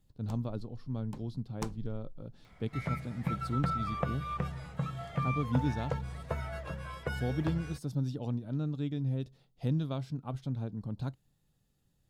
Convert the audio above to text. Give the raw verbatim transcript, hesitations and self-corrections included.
Dann haben wir also auch schon mal einen großen Teil wieder äh, weggeschafft an Infektionsrisiko. Aber wie gesagt, Vorbedingung ist, dass man sich auch an die anderen Regeln hält. Hände waschen, Abstand halten, Kontakt.